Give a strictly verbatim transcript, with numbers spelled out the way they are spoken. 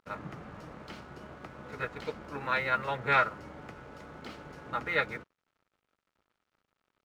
nah, sudah cukup lumayan longgar. Tapi ya gitu,